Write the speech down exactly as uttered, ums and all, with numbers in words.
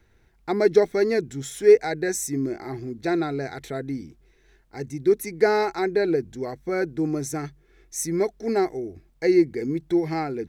Amedzɔƒe nye du sue aɖe si me ahũ dzana le atraɖii. Adidoti gã aɖe le dua ƒe domezã si mekuna o eye gemito hã le